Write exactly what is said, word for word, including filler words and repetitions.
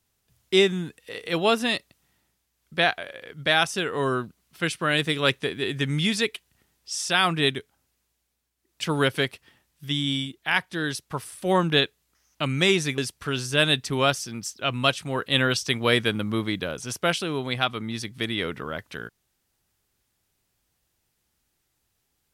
in it wasn't ba- Bassett or Fishburne or anything like the, the the music sounded terrific. The actors performed it amazingly. It's presented to us in a much more interesting way than the movie does, especially when we have a music video director.